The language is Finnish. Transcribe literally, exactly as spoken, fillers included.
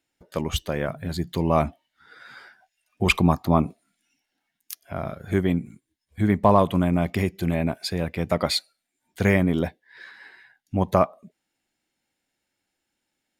ottelusta ja, ja sitten tullaan uskomattoman ää, hyvin, hyvin palautuneena ja kehittyneenä sen jälkeen takaisin treenille. Mutta